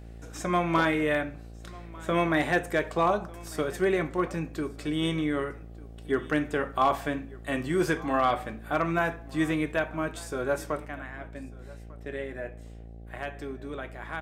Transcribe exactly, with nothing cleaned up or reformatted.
some of my uh, some of my heads got clogged, so it's really important to clean your your printer often and use it more often. I'm not using it that much, so that's what kind of happened today, that I had to do like a half